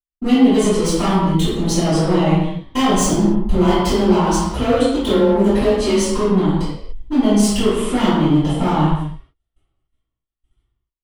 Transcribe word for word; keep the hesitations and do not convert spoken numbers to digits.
When the visitors finally took themselves away, Allison, polite to the last, closed the door with a courteous good night, and then stood frowning at the fire.